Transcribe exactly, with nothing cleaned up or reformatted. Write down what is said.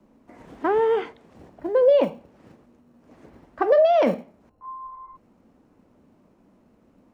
아, 감독님! 감독님!